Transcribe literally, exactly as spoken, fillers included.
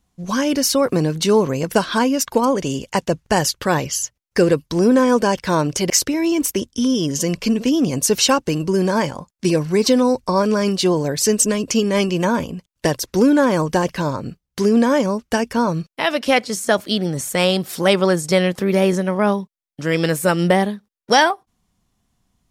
Wide assortment of jewelry of the highest quality at the best price. Go to Blue Nile dot com to experience the ease and convenience of shopping Blue Nile, the original online jeweler since nineteen ninety-nine. That's Blue Nile dot com. Blue Nile dot com. Ever catch yourself eating the same flavorless dinner three days in a row? Dreaming of something better? Well,